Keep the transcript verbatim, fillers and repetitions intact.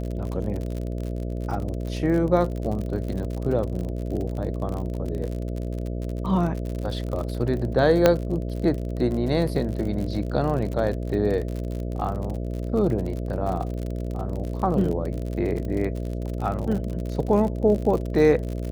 なんかね、あの中学校の時のクラブの後輩かなんかで、はい。確かそれで大学来てってにねん生の時に実家の方に帰って、あのプールに行ったら、あの彼女がいて、で、あの、うんうん、そこの高校って